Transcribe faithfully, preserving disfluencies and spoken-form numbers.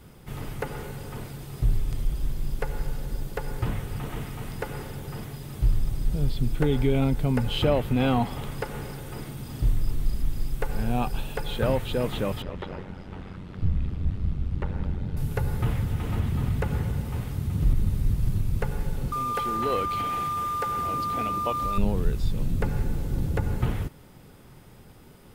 That's some pretty good oncoming shelf now. Yeah, shelf, shelf, shelf, shelf, shelf. And if you look, oh, it's kind of buckling over it, so.